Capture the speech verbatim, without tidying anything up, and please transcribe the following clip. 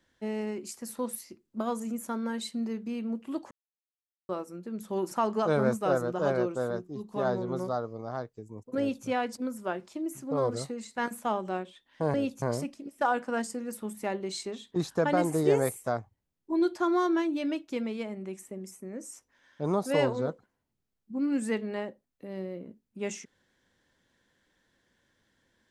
Ee, işte sos bazı insanlar şimdi bir mutluluk lazım değil mi? So- salgılatmamız Evet, lazım evet, daha evet, doğrusu evet. mutluluk İhtiyacımız hormonunu. var buna. Herkesin Buna ihtiyacı var. ihtiyacımız var. Kimisi bunu Doğru. alışverişten sağlar. Buna Hı ihti- hı. işte kimisi arkadaşlarıyla sosyalleşir. İşte Hani ben de siz yemekten. bunu tamamen yemek yemeye endekslemişsiniz E nasıl ve o- olacak? bunun üzerine e, yaşıyorsunuz.